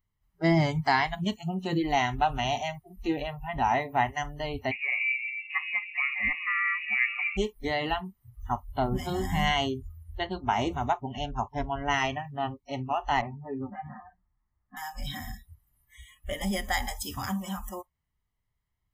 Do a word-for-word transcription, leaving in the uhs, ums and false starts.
Về hiện tại năm nhất em cũng chưa đi làm, ba mẹ em cũng kêu em phải đợi vài năm đi, tại thiết ghê lắm, học từ thứ hai tới thứ bảy mà bắt bọn em học thêm online đó, nên em bó tay em hơi luôn. À vậy hả? Vậy là hiện tại là chỉ có ăn với học thôi.